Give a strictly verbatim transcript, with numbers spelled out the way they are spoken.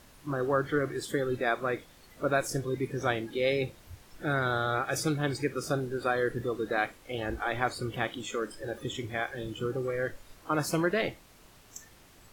my wardrobe is fairly dad-like, but that's simply because I am gay. Uh, I sometimes get the sudden desire to build a deck, and I have some khaki shorts and a fishing hat I enjoy to wear on a summer day.